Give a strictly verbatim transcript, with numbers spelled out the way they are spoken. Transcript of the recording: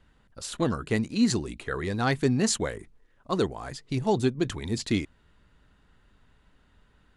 A swimmer can easily carry a knife in this way. Otherwise, he holds it between his teeth.